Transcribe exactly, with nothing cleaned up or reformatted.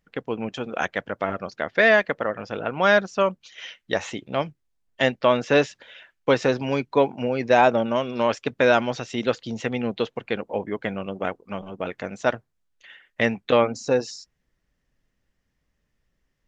que pues muchos hay que prepararnos café, hay que prepararnos el almuerzo y así, ¿no? Entonces, pues es muy, co- muy dado, ¿no? No es que pedamos así los quince minutos porque no- obvio que no nos va, no nos va a alcanzar. Entonces,